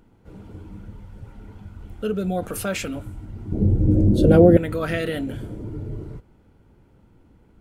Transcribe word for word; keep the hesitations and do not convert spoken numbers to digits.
A little bit more professional. So now we're going to go ahead and